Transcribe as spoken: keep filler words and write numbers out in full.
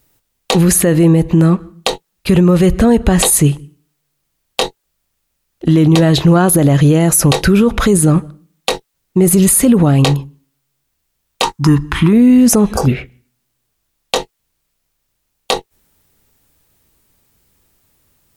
Vous savez maintenant que le mauvais temps est passé. Les nuages noirs à l'arrière sont toujours présents, mais ils s'éloignent de plus en plus.